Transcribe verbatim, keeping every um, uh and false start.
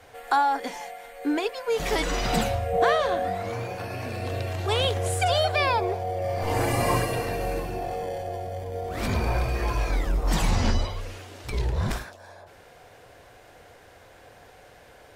Uh, maybe we could... Wait, Steven!